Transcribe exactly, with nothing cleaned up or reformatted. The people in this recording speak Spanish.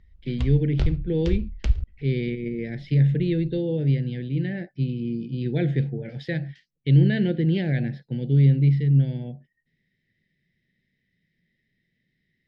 que yo, por ejemplo, hoy eh, hacía frío y todo, había nieblina y, y igual fui a jugar. O sea, en una no tenía ganas, como tú bien dices, no.